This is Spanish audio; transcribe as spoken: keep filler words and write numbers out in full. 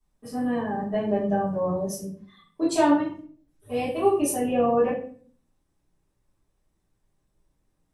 Eso no está inventando o algo así. Escúchame, eh, tengo que salir ahora.